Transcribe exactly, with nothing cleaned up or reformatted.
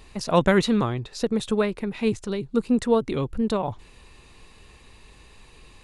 "Yes, I'll bear it in mind," said Mister Wakem hastily, looking toward the open door.